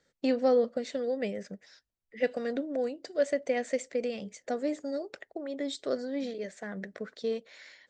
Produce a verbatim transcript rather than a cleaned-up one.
E o valor continua o mesmo. Eu recomendo muito você ter essa experiência. Talvez não pra comida de todos os dias, sabe, porque